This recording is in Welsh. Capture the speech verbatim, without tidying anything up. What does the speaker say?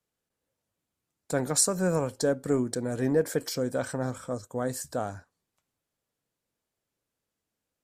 Dangosodd ddiddordeb brwd yn yr uned ffitrwydd a chynhyrchodd gwaith da.